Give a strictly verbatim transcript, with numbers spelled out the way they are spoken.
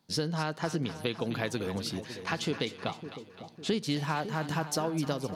本身他他是免费公开这个东西，他却被告，所以其实他他他遭遇到这种